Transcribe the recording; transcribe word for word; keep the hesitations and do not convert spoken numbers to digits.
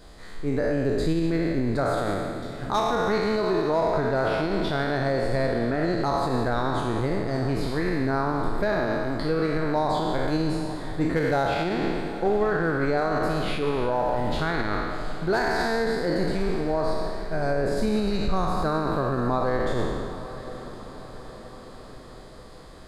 in the entertainment industry. After breaking up with Rob Kardashian, Chyna has had many ups and downs with him and his renowned family, including her lawsuit against the Kardashians over her reality show Rob and Chyna. Black's attitude was uh, seemingly passed down from her mother to